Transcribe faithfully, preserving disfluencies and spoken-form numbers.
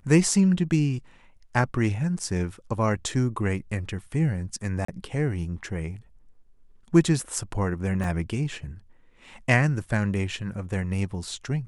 They seem to be apprehensive of our too great interference in that carrying trade, which is the support of their navigation and the foundation of their naval strength.